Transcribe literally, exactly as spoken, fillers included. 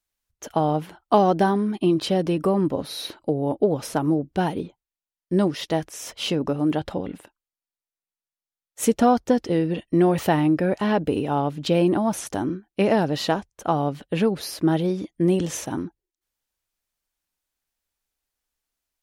av Adam Inchedi Gombos och Åsa Moberg, Norstedts tjugohundratolv. Citatet ur Northanger Abbey av Jane Austen är översatt av Rosmarie Nilsen.